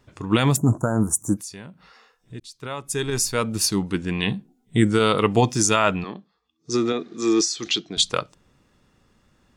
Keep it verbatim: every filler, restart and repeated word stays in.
Проблема с тази инвестиция е, че трябва целият свят да се обедини и да работи заедно, за да, за да се случат нещата.